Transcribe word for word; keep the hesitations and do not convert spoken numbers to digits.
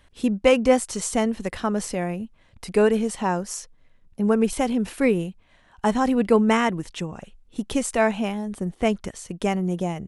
He begged us to send for the commissary, to go to his house, and when we set him free, I thought he would go mad with joy. He kissed our hands and thanked us again and again.